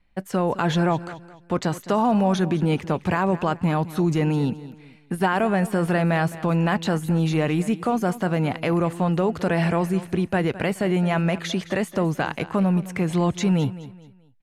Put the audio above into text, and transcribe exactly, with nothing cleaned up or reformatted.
až rok. Počas toho môže byť niekto právoplatne odsúdený. Zároveň sa zrejme aspoň na čas znížia riziko zastavenia eurofondov, ktoré hrozí v prípade presadenia mäkších trestov za ekonomické zločiny.